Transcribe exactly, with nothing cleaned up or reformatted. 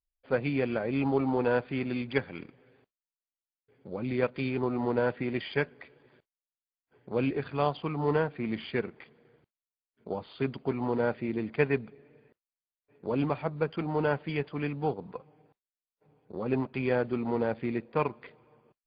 فهي العلم المنافي للجهل، واليقين المنافي للشك، والإخلاص المنافي للشرك، والصدق المنافي للكذب، والمحبة المنافية للبغض، والانقياد المنافي للترك،